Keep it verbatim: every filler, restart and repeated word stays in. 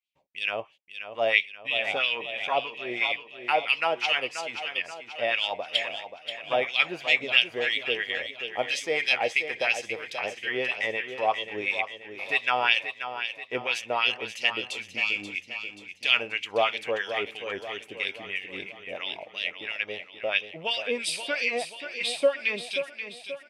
You know, you know, like, you know, like, so like, probably, probably I'm, I'm not trying to excuse my man at all, by the way. Like, I'm just making that very clear here. I'm just saying that I think that that's a different time period, and it probably did not, it was not intended to be done in a derogatory way towards the gay community at all. Like, you know what I mean? But well, in certain, in certain instances.